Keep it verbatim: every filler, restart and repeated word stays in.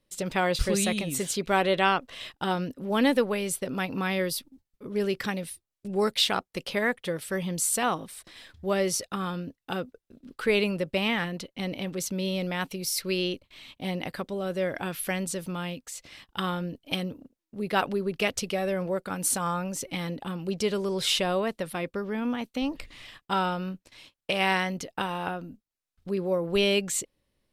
Empowers for Please. a second, since you brought it up. Um, one of the ways that Mike Myers really kind of workshopped the character for himself was um, uh, creating the band, and, and it was me and Matthew Sweet and a couple other uh, friends of Mike's, um, and we got we would get together and work on songs, and um, we did a little show at the Viper Room, I think, um, and um, we wore wigs.